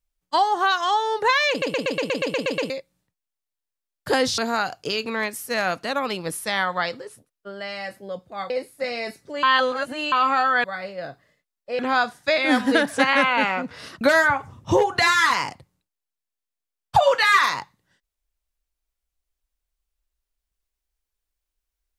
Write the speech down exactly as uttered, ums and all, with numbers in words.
on her own page. Cause her ignorant self. That don't even sound right. Listen to the last little part. It says, please see her right here. In her family time. Girl, who died? Who died?